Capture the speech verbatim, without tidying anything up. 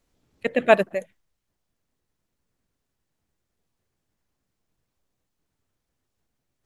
¿Qué te parece?